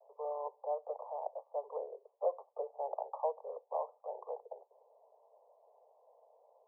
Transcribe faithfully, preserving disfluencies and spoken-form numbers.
Will Deltacrat Assembly spokesperson on culture, Welsh language, and